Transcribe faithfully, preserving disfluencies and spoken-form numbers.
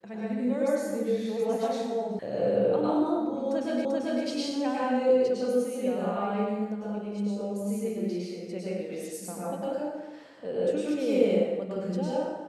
Hani üniversite bir yozlaşma oldu. Eee, ama bu tabii bu tabii kişinin kendi çabasıyla, ailenin daha bilinçli olmasıyla gelişecek bir sistem. Fakat eee, Türkiye'ye bakınca